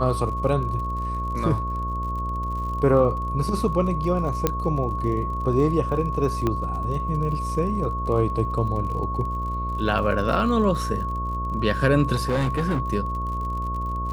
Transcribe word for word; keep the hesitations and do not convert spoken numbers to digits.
me sorprende. No. Pero, ¿no se supone que iban a hacer como que podía viajar entre ciudades en el seis o estoy, estoy como loco? La verdad no lo sé. ¿Viajar entre ciudades en qué sentido?